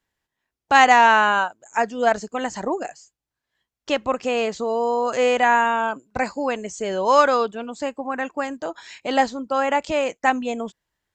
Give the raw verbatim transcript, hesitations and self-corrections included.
para ayudarse con las arrugas, que porque eso era rejuvenecedor o yo no sé cómo era el cuento. El asunto era que también